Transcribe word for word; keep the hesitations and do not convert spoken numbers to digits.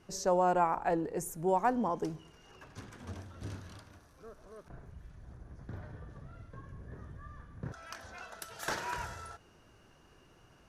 الشوارع الأسبوع الماضي.